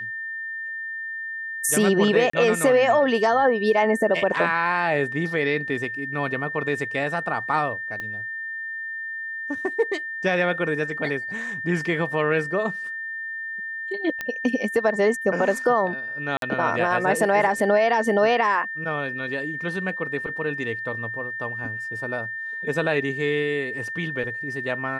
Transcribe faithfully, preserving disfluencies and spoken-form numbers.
Ya me Si acordé. vive, No, no, él se no, ve no. obligado a vivir en ese Eh, aeropuerto. ah, es diferente. Se que- no, ya me acordé. Se queda desatrapado, Karina. Ya, ya me acordé, ya sé cuál es. Dice que Forrest Gump. Este parece que Forrest Gump. Ah, no, no, no, No, ya. no, no, Esa, ese no era, esa- ese no era, ese no era. no, no, ya. Incluso me acordé fue por el director, no por Tom Hanks. Esa la, esa la dirige Spielberg y se llama